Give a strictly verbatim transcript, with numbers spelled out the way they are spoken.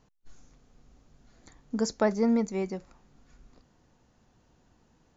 господин медведев